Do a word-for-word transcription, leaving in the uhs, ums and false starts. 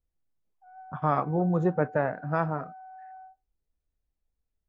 हाँ वो मुझे पता है, हाँ हाँ।